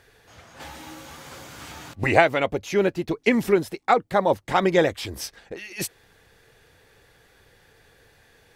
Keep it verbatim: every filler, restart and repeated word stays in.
We have an opportunity to influence the outcome of coming elections.